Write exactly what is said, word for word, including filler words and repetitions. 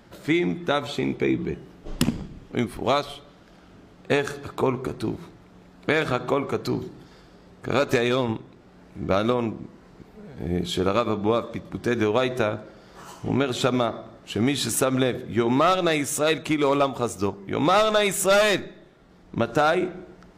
פים תשפ"ב. במפורש איך הכל כתוב, איך הכל כתוב. קראתי היום בעלון של הרב אבואב פטפוטי דאורייתא, הוא אומר שמה שמי ששם לב, יאמר נא ישראל כי לעולם חסדו. יאמר נא ישראל. מתי?